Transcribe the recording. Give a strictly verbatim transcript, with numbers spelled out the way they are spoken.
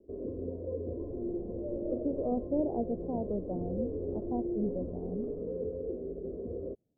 It is offered as a cargo van, a passenger van.